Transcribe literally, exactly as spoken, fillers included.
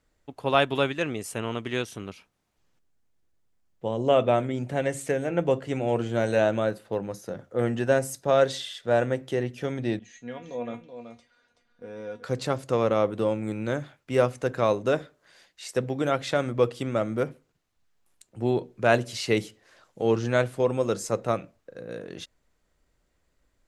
Bu kolay bulabilir miyiz? Sen onu biliyorsundur. Vallahi ben bir internet sitelerine bakayım orijinal Real Madrid forması. Önceden sipariş vermek gerekiyor mu diye düşünüyorum da ona. Ee, kaç hafta var abi doğum gününe? Bir hafta kaldı. İşte bugün akşam bir bakayım ben bir. Bu belki şey orijinal formaları satan